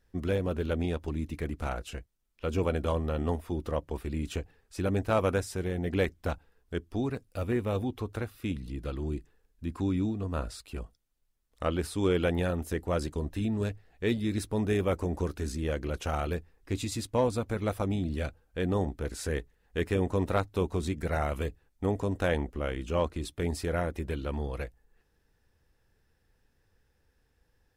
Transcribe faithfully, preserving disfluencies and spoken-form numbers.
emblema della mia politica di pace. La giovane donna non fu troppo felice, si lamentava d'essere negletta, eppure aveva avuto tre figli da lui, di cui uno maschio. Alle sue lagnanze quasi continue, egli rispondeva con cortesia glaciale che ci si sposa per la famiglia e non per sé, e che un contratto così grave non contempla i giochi spensierati dell'amore.